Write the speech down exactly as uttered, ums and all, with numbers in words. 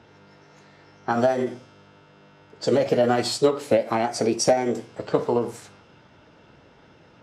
And then to make it a nice snug fit, I actually turned a couple of